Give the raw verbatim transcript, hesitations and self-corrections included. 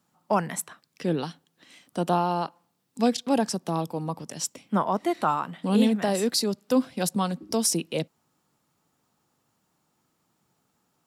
onnesta. Kyllä. Tota, voiko, voidaanko ottaa alkuun makutesti? No otetaan. Mulla on ihmeessä nimittäin yksi juttu, josta mä oon nyt tosi ep...